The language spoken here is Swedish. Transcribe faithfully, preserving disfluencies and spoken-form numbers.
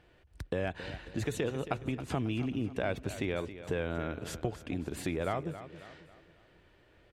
Eh, det ska sägas att min familj inte är speciellt eh, sportintresserad.